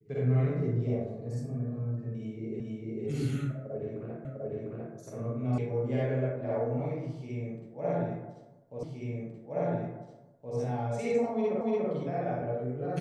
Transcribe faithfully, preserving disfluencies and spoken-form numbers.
pero no lo entendía, en ese momento no entendí eso, Ujú. la película, la película, hasta no, no, que volví a ver la, la uno y dije, órale, o dije, órale, o sea, sí, está muy, muy loquita la, la película,